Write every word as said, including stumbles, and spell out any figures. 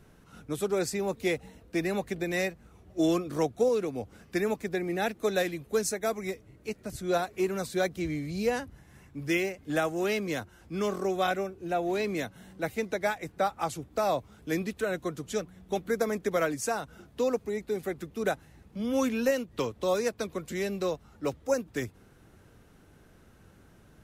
Nosotros decimos que tenemos que tener un rocódromo, tenemos que terminar con la delincuencia acá, porque esta ciudad era una ciudad que vivía de la bohemia, nos robaron la bohemia, la gente acá está asustada, la industria de la construcción completamente paralizada, todos los proyectos de infraestructura muy lentos, todavía están construyendo los puentes.